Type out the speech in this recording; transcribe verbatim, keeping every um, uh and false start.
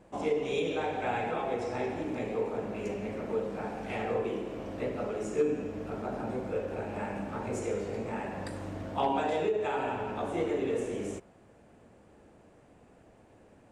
เช่นนี้ร่างกายก็เอาไปใช้ที่ไมโทคอนเดรียในกระบวนการแอโรบิกเมตาบอลิซึมแล้วก็ทำให้เกิดพลังงานทำให้เซลล์ใช้งานออกมาในเลือดดำออกซิเจนก็จะเหลือสี่